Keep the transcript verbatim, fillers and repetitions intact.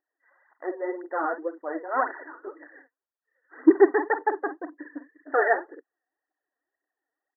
And then God was like, all right. Correct.